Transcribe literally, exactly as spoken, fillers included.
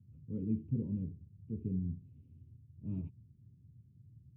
or at least put it on a frickin' uh,